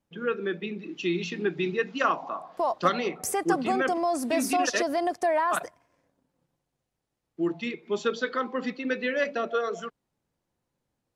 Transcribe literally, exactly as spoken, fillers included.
tyre dhe me bindje, që ishin me bindje të djafta. Po, tani, pse të bën të mos besosh që dhe në këtë rast... Kur ti, po sepse kanë përfitime direkte, ato janë zyrë